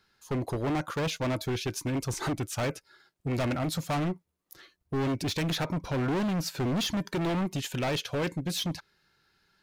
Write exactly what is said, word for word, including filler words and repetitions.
vom Corona-Crash war natürlich jetzt eine interessante Zeit, um damit anzufangen. Und ich denke, ich habe ein paar Learnings für mich mitgenommen, die ich vielleicht heute ein bisschen